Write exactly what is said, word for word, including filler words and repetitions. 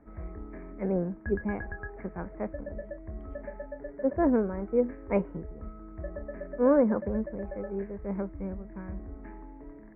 I mean, you can't, because I was testing you. This doesn't remind you, I hate you. I'm only hoping to make sure Jesus helps you every time.